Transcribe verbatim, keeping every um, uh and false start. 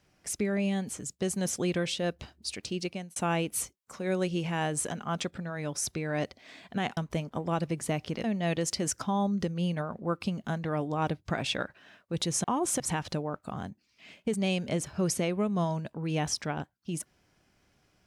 experience, his business leadership, strategic insights. Clearly, he has an entrepreneurial spirit, and I think a lot of executives noticed his calm demeanor working under a lot of pressure, which is also have to work on. His name is Jose Ramon Riestra. He's